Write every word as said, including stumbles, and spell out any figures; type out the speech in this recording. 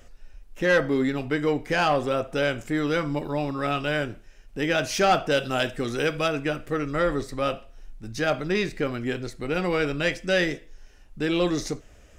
caribou, you know, big old cows out there, and a few of them roaming around there, and they got shot that night because everybody got pretty nervous about the Japanese coming and getting us. But anyway, the next day, they loaded us